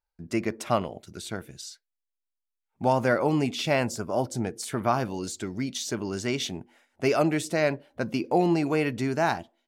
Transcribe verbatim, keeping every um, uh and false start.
dig a tunnel to the surface. While their only chance of ultimate survival is to reach civilization, they understand that the only way to do that